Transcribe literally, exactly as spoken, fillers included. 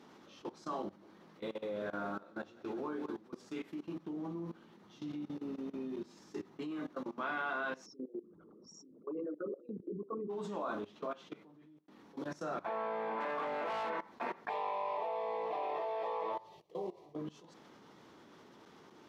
São, é, na G T oito, você fica em torno de setenta no máximo, cinquenta, e botão em doze horas, que eu acho que é quando ele começa a... Então,